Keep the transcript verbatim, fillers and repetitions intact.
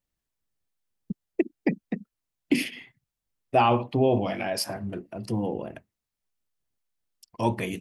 Ah, estuvo buena esa, en verdad, estuvo buena. Ok,